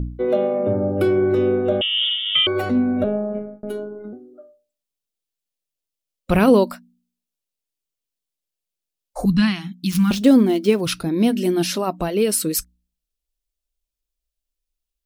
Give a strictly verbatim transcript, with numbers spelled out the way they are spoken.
Пролог. Худая, изможденная девушка медленно шла по лесу,